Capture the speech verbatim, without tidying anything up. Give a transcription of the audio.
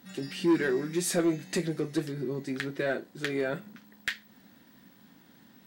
computer. We're just having technical difficulties with that, so yeah.